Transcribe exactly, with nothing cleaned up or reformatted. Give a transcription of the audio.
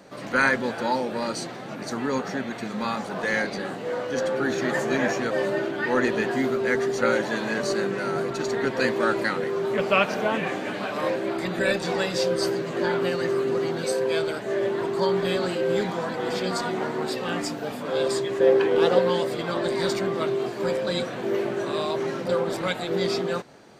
It's valuable to all of us. It's a real tribute to the moms and dads, and just appreciate the leadership already that you've exercised in this, and uh, it's just a good thing for our county. Your thoughts, John? Congratulations to Macomb Daily for putting this together. Macomb Daily and you, Gordon Wyszynski, were responsible for this. I don't know if you know the history, but quickly um, there was recognition.